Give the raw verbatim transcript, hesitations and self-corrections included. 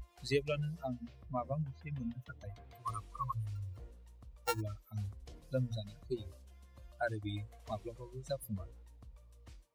जेब्ला नों आं माबा मोनसे मोननो थाखाय गोब्राब खामानि मावो अब्ला आं लोमजाना फैयो आरो बेयो माब्लाबाबो जाफुङा।